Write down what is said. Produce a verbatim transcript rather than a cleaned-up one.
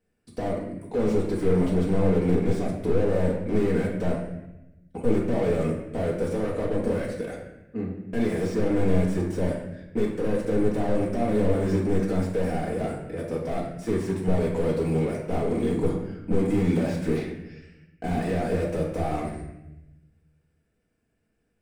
konsulttifirmassa, missä mä olin, niin, niin sattui olemaan niin, että oli paljon päivittäistä kaupan projekteja. Mm. Ja niinhän se siellä menee, että sit se, niitä projekteja, mitä on tarjolla, niin sit niitä kanssa tehdään. Ja, ja tota, siitä sit valikoitu mulle, että tää on niinku mun industry. Ää, ja, ja tota,